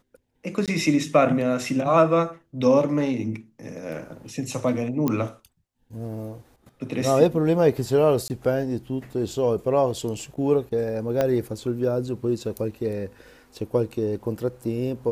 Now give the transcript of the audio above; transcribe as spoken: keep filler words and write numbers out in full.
E così si risparmia, si lava, dorme eh, senza pagare nulla. No, il Potresti... problema è che ce l'ho lo stipendio e tutto, e so, però sono sicuro che magari faccio il viaggio, poi c'è qualche, c'è qualche contrattempo,